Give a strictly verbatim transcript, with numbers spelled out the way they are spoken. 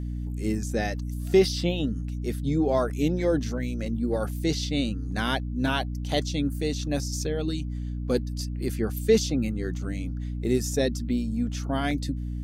is that fishing, if you are in your dream and you are fishing, not not catching fish necessarily, but if you're fishing in your dream, it is said to be you trying to